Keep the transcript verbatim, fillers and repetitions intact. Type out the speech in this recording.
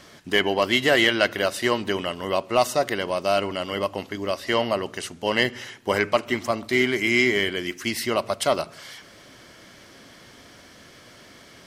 de Bobadilla, y es la creación de una nueva plaza que le va a dar una nueva configuración a lo que supone pues el parque infantil y el edificio La Fachada.